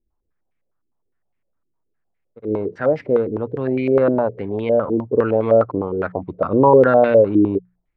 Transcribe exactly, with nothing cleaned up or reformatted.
Eh, sabes que el otro día tenía un problema con la computadora y